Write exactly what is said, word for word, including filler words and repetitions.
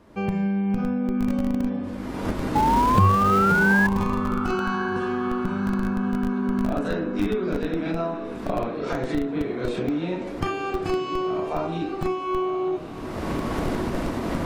啊，在第六个小节里面呢，呃，还是会有一个旋律音，啊，发 B。